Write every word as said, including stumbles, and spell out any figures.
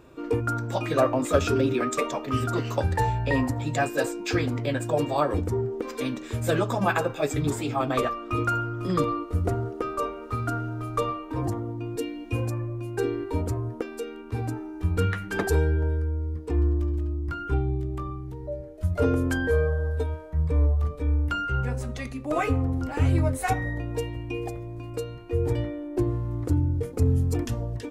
popular on social media and TikTok, and he's a good cook, and he does this trend and it's gone viral. And so look on my other posts and you'll see how I made it. Mm. You want some Dookie boy? Hey, you want some?